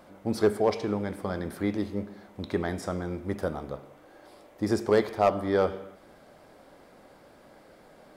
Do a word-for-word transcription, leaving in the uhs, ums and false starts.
unsere Vorstellungen von einem friedlichen und gemeinsamen Miteinander. Dieses Projekt haben wir